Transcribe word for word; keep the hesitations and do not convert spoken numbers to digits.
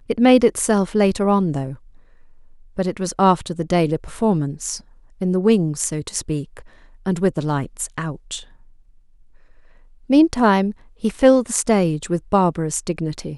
It made itself later on, though, but it was after the daily performance, in the wings, so to speak, and with the lights out. Meantime, he filled the stage with barbarous dignity.